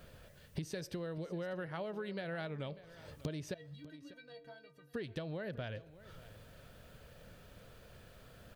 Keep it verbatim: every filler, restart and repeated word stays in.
He says to her, wh- wherever, however he met her, I don't know. But he said, you can live in that condo for free. Don't worry about it.